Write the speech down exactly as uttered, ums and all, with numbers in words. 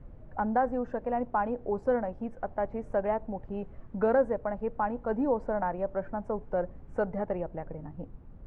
अंदाज येऊ शकेल आणि पाणी ओसरणं हीच आताची सगळ्यात मोठी गरज आहे. पण हे पाणी कधी ओसरणार या प्रश्नाचं उत्तर सध्या तरी आपल्याकडे नाही.